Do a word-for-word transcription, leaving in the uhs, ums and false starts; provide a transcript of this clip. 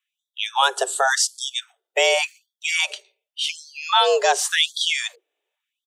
you want to first give a big, big, humongous thank you